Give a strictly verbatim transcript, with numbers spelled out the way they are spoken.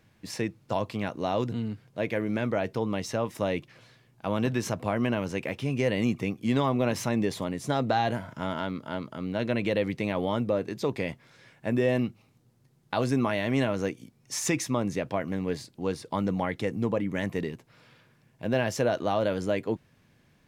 you say talking out loud. Mm. Like, I remember I told myself, like, I wanted this apartment. I was like, I can't get anything. You know, I'm going to sign this one. It's not bad. Uh, I'm, I'm, I'm not going to get everything I want, but it's okay. And then I was in Miami, and I was like, six months the apartment was, was on the market. Nobody rented it. And then I said out loud, I was like, okay,